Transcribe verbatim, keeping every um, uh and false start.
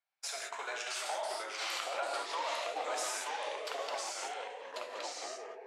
du collège de France. Voilà,